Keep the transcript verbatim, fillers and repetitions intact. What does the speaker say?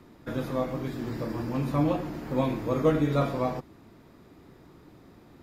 राज्य सभापति श्री मोहन सामंत और बरगढ़ जिला सभापति